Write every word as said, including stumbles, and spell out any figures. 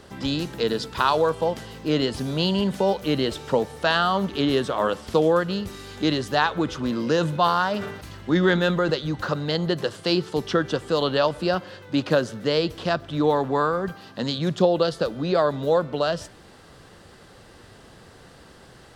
deep, it is powerful, it is meaningful, it is profound, it is our authority, it is that which we live by. We remember that you commended the faithful Church of Philadelphia because they kept your word, and that you told us that we are more blessed